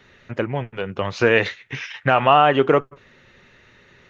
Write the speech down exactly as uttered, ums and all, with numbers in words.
el mundo. Entonces, nada más yo creo